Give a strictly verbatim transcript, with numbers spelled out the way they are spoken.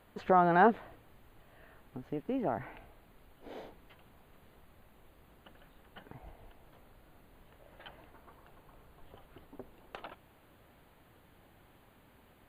strong enough. Let's see if these are.